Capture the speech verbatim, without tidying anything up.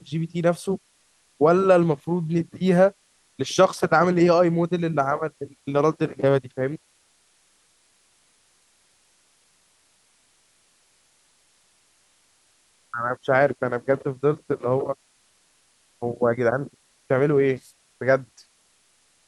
جي بي تي نفسه، ولا المفروض نديها للشخص اللي عامل اي اي موديل اللي عمل اللي رد الاجابه دي؟ فاهمني؟ انا مش عارف، انا بجد فضلت اللي هو، هو يا جدعان بتعملوا ايه بجد؟